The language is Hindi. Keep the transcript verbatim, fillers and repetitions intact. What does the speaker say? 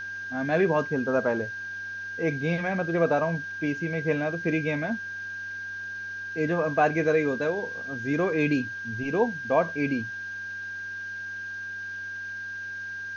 हाँ मैं भी बहुत खेलता था पहले। एक गेम है, मैं तुझे बता रहा हूँ, पीसी में खेलना है तो फ्री गेम है, ये जो अंपायर की तरह ही होता है वो, zero AD, zero dot AD.